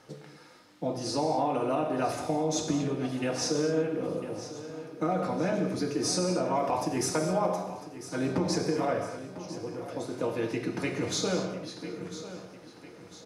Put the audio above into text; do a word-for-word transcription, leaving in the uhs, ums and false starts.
en disant « Oh là là, mais la France, pays de l'homme universel, euh, hein, quand même, vous êtes les seuls à avoir un parti d'extrême droite. » À l'époque, c'était vrai. La France n'était en vérité que précurseur.